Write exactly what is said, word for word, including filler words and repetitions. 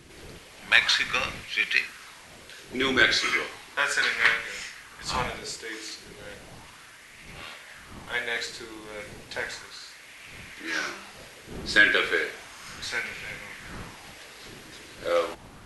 Mexico City. New Mexico. That's in America. It's one of the states in America. Right next to uh, Texas. Yeah. Santa Fe. Santa Fe. Oh.